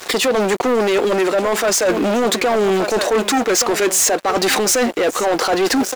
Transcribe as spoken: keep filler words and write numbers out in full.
écriture, donc du coup on est, on est vraiment face à... Nous en tout cas on contrôle tout parce qu'en fait ça part du français et après on traduit tout.